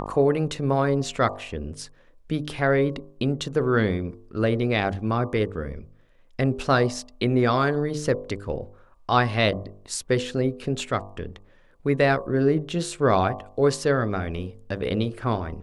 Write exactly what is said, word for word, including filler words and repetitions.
according to my instructions, be carried into the room leading out of my bedroom and placed in the iron receptacle I had specially constructed, without religious rite or ceremony of any kind.